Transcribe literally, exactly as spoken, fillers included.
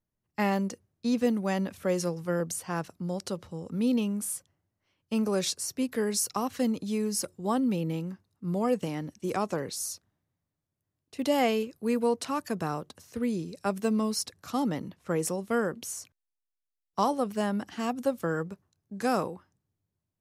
And even when phrasal verbs have multiple meanings, English speakers often use one meaning more than the others. Today, we will talk about three of the most common phrasal verbs. All of them have the verb go.